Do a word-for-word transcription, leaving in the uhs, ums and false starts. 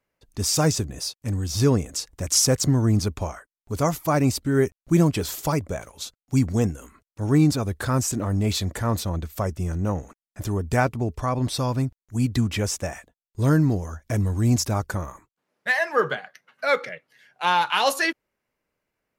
decisiveness, and resilience that sets Marines apart. With our fighting spirit, we don't just fight battles, we win them. Marines are the constant our nation counts on to fight the unknown. And through adaptable problem solving, we do just that. Learn more at marines dot com. And we're back. Okay. Uh, I'll say